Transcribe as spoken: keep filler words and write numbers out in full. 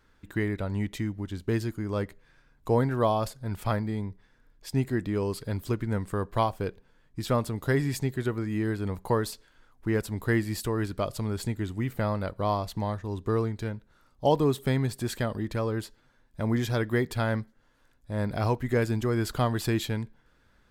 created on YouTube, which is basically like going to Ross and finding sneaker deals and flipping them for a profit. He's found some crazy sneakers over the years, and of course we had some crazy stories about some of the sneakers we found at Ross, Marshalls, Burlington, all those famous discount retailers, and we just had a great time. And I hope you guys enjoy this conversation.